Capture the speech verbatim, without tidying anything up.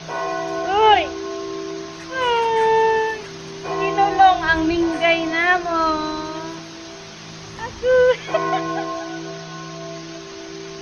Uy! Uy! Kinulong ang minggay na mo. Ako!